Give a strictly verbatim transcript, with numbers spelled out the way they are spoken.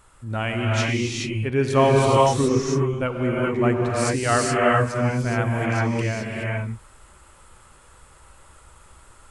Naichi, it is also true that we would like to see our friends and families again.